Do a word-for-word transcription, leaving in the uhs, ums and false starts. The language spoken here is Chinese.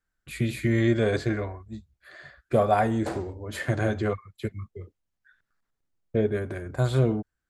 区区的这种艺表达艺术，我觉得就就对对对，但是。